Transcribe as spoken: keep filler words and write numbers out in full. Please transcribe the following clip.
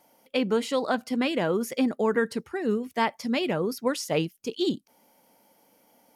a bushel of tomatoes in order to prove that tomatoes were safe to eat.